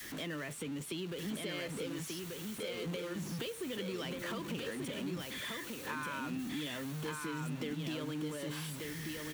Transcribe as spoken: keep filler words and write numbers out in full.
interesting to see, but he said it was see, but he said they were basically going to do like co-parenting, like co-parenting. Um, you know, this um, is they're you know, dealing with. Is, they're dealing.